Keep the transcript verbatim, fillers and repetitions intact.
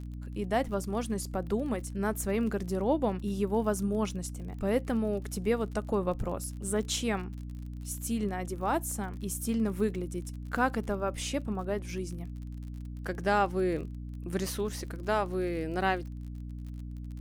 и дать возможность подумать над своим гардеробом и его возможностями. Поэтому к тебе вот такой вопрос. Зачем стильно одеваться и стильно выглядеть? Как это вообще помогает в жизни? Когда вы в ресурсе, когда вы нравитесь